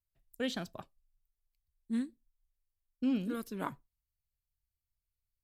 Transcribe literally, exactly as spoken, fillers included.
Och det känns bra. Mm. Mm. Det låter bra.